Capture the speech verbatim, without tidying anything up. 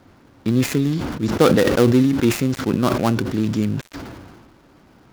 Initially, we thought that elderly patients would not want to play games.